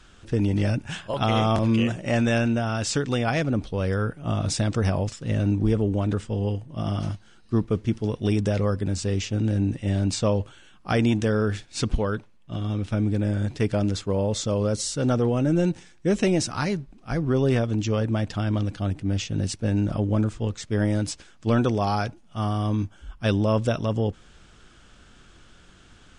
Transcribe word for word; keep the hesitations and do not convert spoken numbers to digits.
opinion yet. Okay, um, okay. And then uh, certainly I have an employer, uh, Sanford Health, and we have a wonderful uh, group of people that lead that organization. And, and so I need their support um, if I'm going to take on this role. So that's another one. And then the other thing is I, I really have enjoyed my time on the County Commission. It's been a wonderful experience. I've learned a lot. Um, I love that level of